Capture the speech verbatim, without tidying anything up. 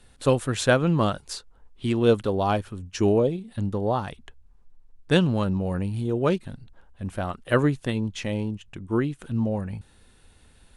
So for seven months, he lived a life of joy and delight. Then one morning he awakened and found everything changed to grief and mourning.